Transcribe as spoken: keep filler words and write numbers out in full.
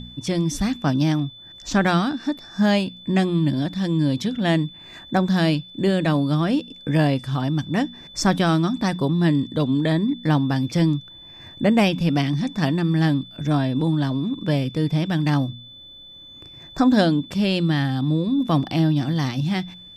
chân sát vào nhau. Sau đó hít hơi nâng nửa thân người trước lên, đồng thời đưa đầu gối rời khỏi mặt đất, sao cho ngón tay của mình đụng đến lòng bàn chân. Đến đây thì bạn hít thở năm lần rồi buông lỏng về tư thế ban đầu. Thông thường khi mà muốn vòng eo nhỏ lại ha,